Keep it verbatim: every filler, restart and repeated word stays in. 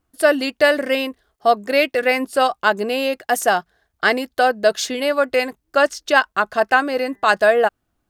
ताचो little ran हो great रॅनचो आग्नेयेक आसा, आनी तो दक्षिणेवटेन कचच्या आखातामेरेन पातळ्ळा.